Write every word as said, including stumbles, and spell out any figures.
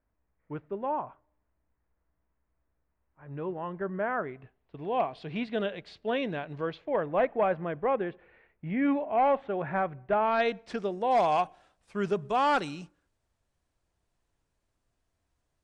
with the law. I'm no longer married to the law. So he's going to explain that in verse four. Likewise, my brothers, you also have died to the law through the body